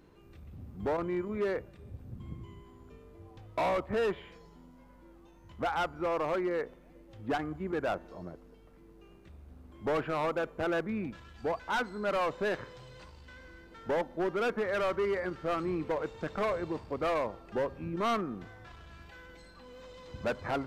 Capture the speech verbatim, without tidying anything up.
با نیروی آتش و ابزارهای جنگی به دست آمد. با شهادت طلبی، با عزم راسخ، با قدرت اراده انسانی، با اتکاء به خدا، با ایمان و تل